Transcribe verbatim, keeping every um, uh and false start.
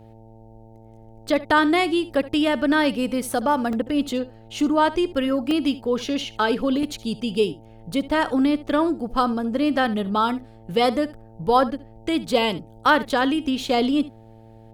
चट्टानै गी कट्टियै बनाए गेदे सभा मंडपें च शुरुआती प्रयोगें दी कोशश आईहोले च कीती गेई, जित्थै उ'नें त्र'ऊं गुफा मंदिरें दा निर्माण वैदक, बौद्ध ते जैन हर चाल्ली दी शैलियें